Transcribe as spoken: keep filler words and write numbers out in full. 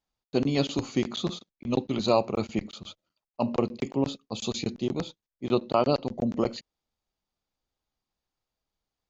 Tenia sufixos i no utilitzava prefixos, amb partícules associatives i dotada d'un complex idèntic.